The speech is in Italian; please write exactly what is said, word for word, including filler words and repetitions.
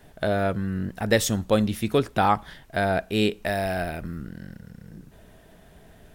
um, adesso è un po' in difficoltà uh, e um,